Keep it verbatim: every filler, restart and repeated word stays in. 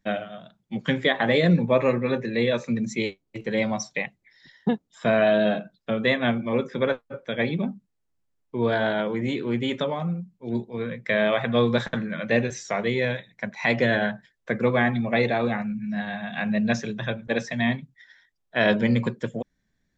آه، مقيم فيها حاليا، وبره البلد اللي هي اصلا جنسيتي اللي هي مصر يعني. ف فمبدئيا انا مولود في بلد غريبه، و... ودي ودي طبعا و... و... كواحد برضه دخل المدارس السعوديه، كانت حاجه تجربه يعني مغايره قوي عن آه، عن الناس اللي دخلت المدارس هنا يعني. آه، بإني كنت في